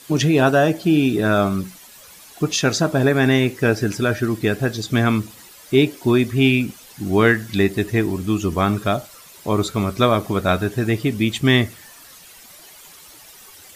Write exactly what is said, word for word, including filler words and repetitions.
मुझे याद आया कि आ, कुछ अर्सा पहले मैंने एक सिलसिला शुरू किया था जिसमें हम एक कोई भी वर्ड लेते थे उर्दू ज़ुबान का और उसका मतलब आपको बताते थे। देखिए बीच में